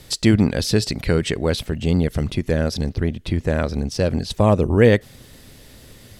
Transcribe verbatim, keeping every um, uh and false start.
student assistant coach at West Virginia from two thousand three to two thousand seven. His father, Rick,